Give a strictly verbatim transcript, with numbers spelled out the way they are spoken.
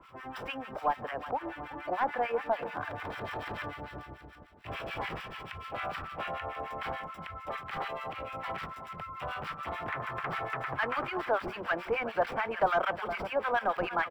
cinc quatre punt quatre F M. En motiu del cinquantè aniversari de la reposició de la nova imatge